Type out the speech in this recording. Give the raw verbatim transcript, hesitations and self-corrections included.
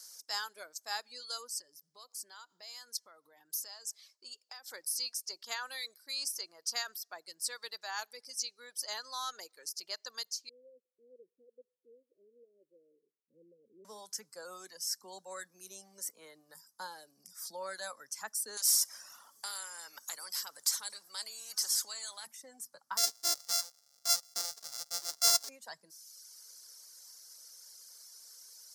Founder of Fabulosa's Books Not Bans program says the effort seeks to counter increasing attempts by conservative advocacy groups and lawmakers to get the materials out of public schools and libraries. I'm not able to go to school board meetings in um, Florida or Texas. Um, I don't have a ton of money to sway elections, but I, I can...